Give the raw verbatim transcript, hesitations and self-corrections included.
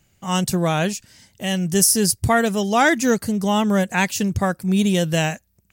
entourage, and this is part of a larger conglomerate Action Park Media that